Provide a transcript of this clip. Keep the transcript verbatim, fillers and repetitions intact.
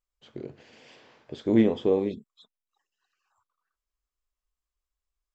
Parce que, parce que oui, en soi, oui.